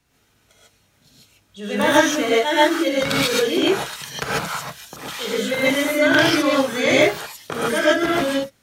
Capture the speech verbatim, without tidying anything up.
Je vais insérer un filet d'huile d'olive et je vais laisser infuser une vingtaine de minutes.